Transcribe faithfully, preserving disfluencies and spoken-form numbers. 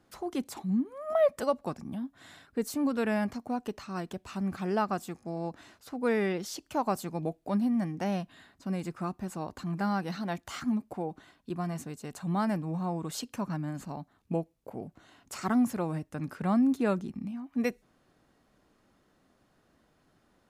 속이 정말 뜨겁거든요. 그 친구들은 타코야끼 다 이렇게 반 갈라가지고 속을 식혀가지고 먹곤 했는데 저는 이제 그 앞에서 당당하게 하나를 탁 놓고 입안에서 이제 저만의 노하우로 식혀가면서 먹고 자랑스러워했던 그런 기억이 있네요. 근데